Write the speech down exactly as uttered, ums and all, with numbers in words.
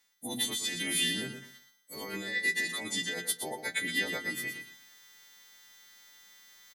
Outre ces deux villes, Renaix était candidate pour accueillir l'arrivée.